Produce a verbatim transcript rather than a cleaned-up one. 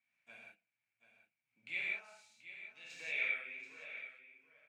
Give us this day our daily bread.